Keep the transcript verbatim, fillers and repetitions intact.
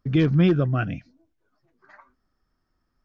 give me the money.